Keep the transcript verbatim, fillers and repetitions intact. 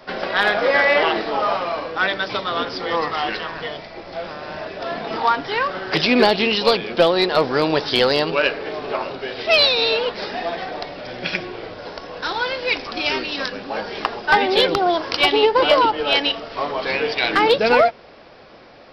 I don't think that's possible. I already messed up my lung switch, but I'm good. You want to? Could you imagine just like filling a room with helium? What? Hey! I want to hear Danny on helium. I need helium. Danny, Danny, Danny. Danny's got it.